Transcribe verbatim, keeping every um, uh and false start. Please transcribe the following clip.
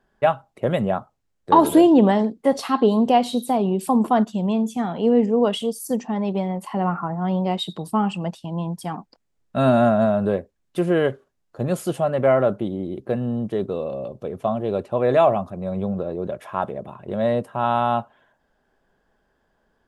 酱，甜面酱。对哦，对对。所以你们的差别应该是在于放不放甜面酱，因为如果是四川那边的菜的话，好像应该是不放什么甜面酱的。嗯嗯嗯，对，就是肯定四川那边儿的比跟这个北方这个调味料上肯定用的有点儿差别吧，因为它